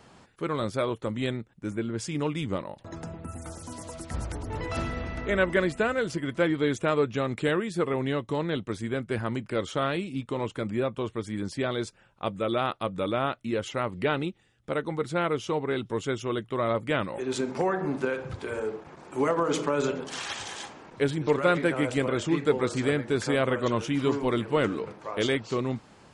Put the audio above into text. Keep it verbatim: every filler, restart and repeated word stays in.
Fueron lanzados también desde el vecino Líbano. En Afganistán, el secretario de Estado John Kerry se reunió con el presidente Hamid Karzai y con los candidatos presidenciales Abdallah Abdallah y Ashraf Ghani para conversar sobre el proceso electoral afgano. Es importante que quien resulte presidente sea reconocido por el pueblo, electo en un